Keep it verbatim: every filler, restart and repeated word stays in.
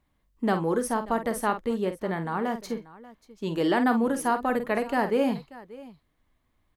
நம்மூரு சாப்பாட்ட சாப்பிட்டு எத்தனை நாள் ஆச்சு. இங்கெல்லாம் நம்மூரு சாப்பாடு கிடைக்காதே.